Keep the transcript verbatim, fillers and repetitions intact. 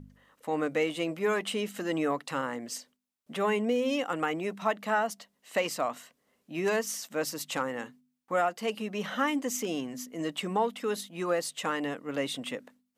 former Beijing bureau chief for the New York Times. Join me on my new podcast, Face Off, U S versus China, where I'll take you behind the scenes in the tumultuous U S China relationship.